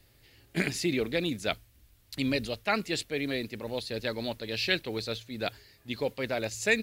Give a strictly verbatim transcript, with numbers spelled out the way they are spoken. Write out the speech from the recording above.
si riorganizza in mezzo a tanti esperimenti proposti da Thiago Motta, che ha scelto questa sfida di Coppa Italia senza